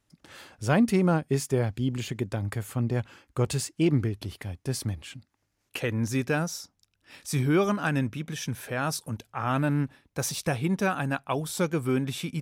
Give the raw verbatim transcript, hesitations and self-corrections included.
Sein Thema ist der biblische Gedanke von der Gottesebenbildlichkeit des Menschen. Kennen Sie das? Sie hören einen biblischen Vers und ahnen, dass sich dahinter eine außergewöhnliche